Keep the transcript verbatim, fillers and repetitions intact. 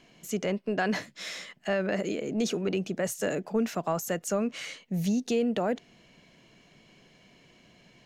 Präsidenten dann äh, nicht unbedingt die beste Grundvoraussetzung. Wie gehen Deutsche